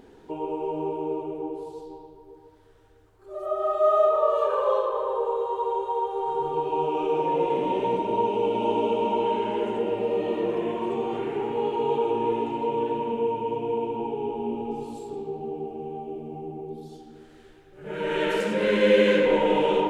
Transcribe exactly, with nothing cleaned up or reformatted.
Et